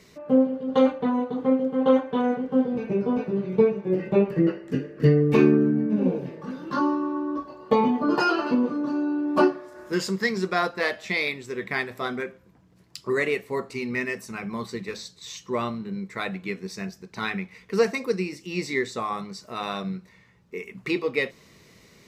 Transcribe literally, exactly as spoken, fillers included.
There's some things about that change that are kind of fun, but we're already at fourteen minutes, and I've mostly just strummed and tried to give the sense of the timing. Because I think with these easier songs, um, it, people get